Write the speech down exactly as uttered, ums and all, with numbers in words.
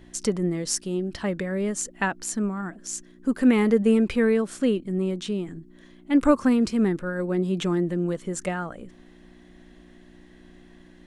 Stood in their scheme Tiberius Apsimarus, who commanded the imperial fleet in the Aegean, and proclaimed him emperor when he joined them with his galleys.